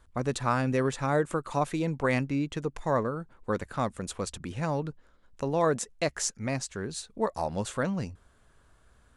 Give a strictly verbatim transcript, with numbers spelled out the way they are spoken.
By the time they retired for coffee and brandy to the parlor where the conference was to be held, the Lords ex-masters were almost friendly.